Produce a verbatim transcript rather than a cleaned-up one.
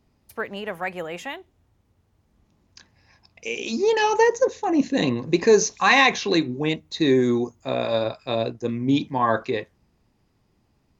desperate need of regulation? You know, that's a funny thing, because I actually went to uh, uh, the meat market